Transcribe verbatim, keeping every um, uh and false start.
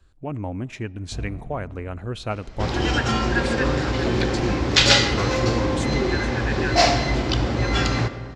One moment she had been sitting quietly on her side of the partition, stirring her cup of tea, waiting for a